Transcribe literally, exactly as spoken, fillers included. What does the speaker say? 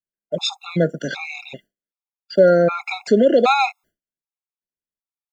أبسط ما تتخيلي. ففي مرة بقى